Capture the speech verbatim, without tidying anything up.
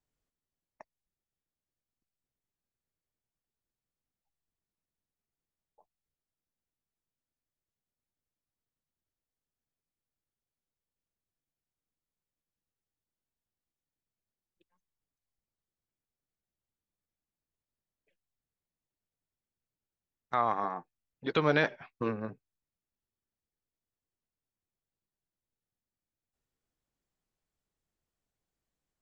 हाँ हाँ, ये तो मैंने हम्म हम्म।